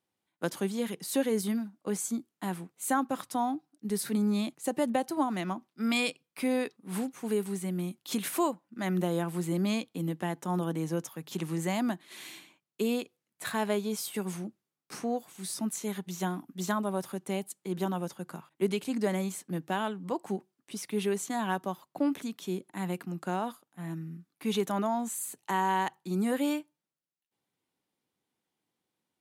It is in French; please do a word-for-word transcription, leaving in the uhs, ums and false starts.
Votre vie se résume aussi à vous. C'est important de souligner, ça peut être bateau hein, même, hein, mais que vous pouvez vous aimer, qu'il faut même d'ailleurs vous aimer et ne pas attendre des autres qu'ils vous aiment, et travailler sur vous pour vous sentir bien, bien dans votre tête et bien dans votre corps. Le déclic d'Anaïs me parle beaucoup, puisque j'ai aussi un rapport compliqué avec mon corps, euh, que j'ai tendance à ignorer,